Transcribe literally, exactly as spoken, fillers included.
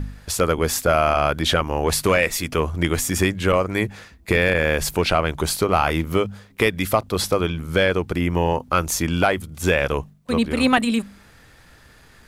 è stata questa, diciamo, questo esito di questi sei giorni che sfociava in questo live, che è di fatto stato il vero primo, anzi il live zero. Quindi proprio. prima di li-